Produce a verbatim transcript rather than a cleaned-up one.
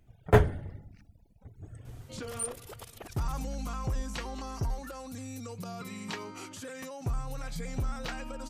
I move mountains on my own, don't need nobody, yo. Change your mind when I change my life, but